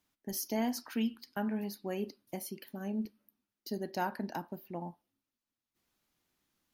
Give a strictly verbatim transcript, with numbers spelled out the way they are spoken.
The stairs creaked under his weight as he climbed to the darkened upper floor.